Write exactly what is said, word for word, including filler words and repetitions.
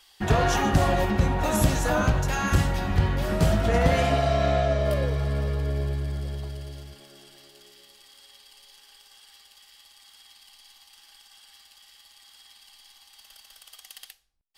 Don't you wanna think this is our time, babe?